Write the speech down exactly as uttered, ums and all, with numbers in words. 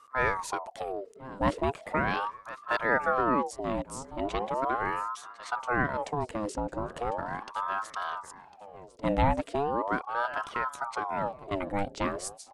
I accept king. Let me create better foods, knights, and gentlemen herbs to center into a castle called Camelot in those days. And there the king would witness the kids and a great jousts.